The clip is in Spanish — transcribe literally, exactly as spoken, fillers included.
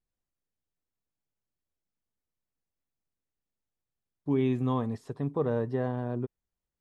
Pues no, en esta temporada ya lo